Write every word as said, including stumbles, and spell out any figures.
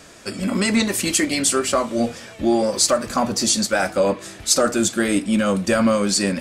You know, maybe in the future, Games Workshop will will start the competitions back up, start those great, you know, demos and